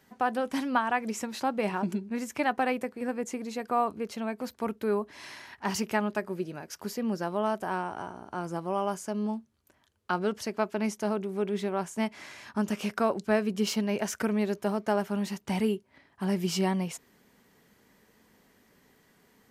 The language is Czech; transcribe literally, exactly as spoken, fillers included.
Padl ten mára, když jsem šla běhat. Mě vždycky napadají takovéhle věci, když jako většinou jako sportuju. A říkám, no tak uvidíme. Zkusím mu zavolat a, a, a zavolala jsem mu. A byl překvapený z toho důvodu, že vlastně on tak jako úplně vyděšený a skoro mě do toho telefonu, že Terry, ale víš, že já nejsem.